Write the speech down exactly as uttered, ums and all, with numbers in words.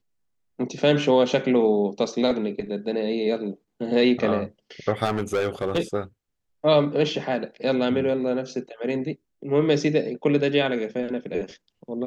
انت فاهمش، هو شكله تصلجني كده الدنيا، ايه يلا اي اه، كلام. روح اعمل زيه وخلاص. اه مشي حالك، يلا اعملوا مم. يلا نفس التمارين دي. المهم يا سيدي كل ده جه على جفانا في الاخر.